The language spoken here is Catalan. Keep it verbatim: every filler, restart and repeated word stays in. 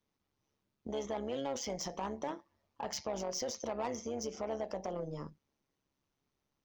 Des del mil nou-cents setanta exposa els seus treballs dins i fora de Catalunya.